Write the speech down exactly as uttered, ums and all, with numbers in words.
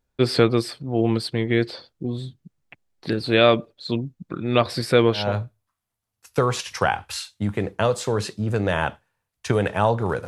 Das ist ja das, worum es mir geht. Also ja, so nach sich selber schauen. Uh, thirst traps. You can outsource even that to an algorithm.